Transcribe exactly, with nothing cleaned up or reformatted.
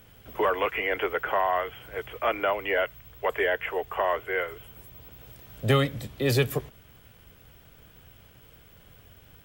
who are looking into the cause. It's unknown yet what the actual cause is. Do we, is it for